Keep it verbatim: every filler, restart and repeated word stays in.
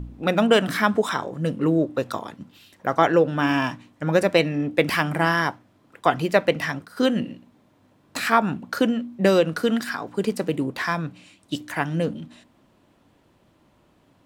มันต้องเดินข้ามภูเขาหนึ่งลูกไปก่อนแล้วก็ลงมาแล้วมันก็จะเป็นเป็นทางราบก่อนที่จะเป็นทางขึ้นถ้ำขึ้นเดินขึ้นเขาเพื่อที่จะไปดูถ้ำอีกครั้งหนึ่ง